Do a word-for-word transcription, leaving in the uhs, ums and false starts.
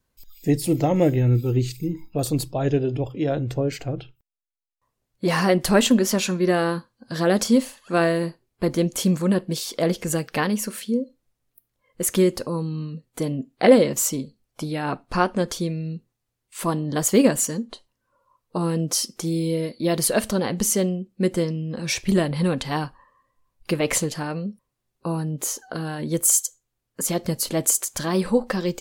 Willst du da mal gerne berichten, was uns beide denn doch eher enttäuscht hat? Ja, Enttäuschung ist ja schon wieder relativ, weil bei dem Team wundert mich ehrlich gesagt gar nicht so viel. Es geht um den L A F C, die ja Partnerteam von Las Vegas sind und die ja des Öfteren ein bisschen mit den Spielern hin und her gewechselt haben. Und äh, jetzt, sie hatten ja zuletzt drei hochkarätige